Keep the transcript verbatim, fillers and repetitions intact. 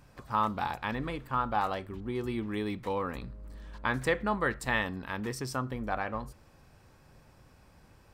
combat, and it made combat like really really boring. And tip number ten, and this is something that I don't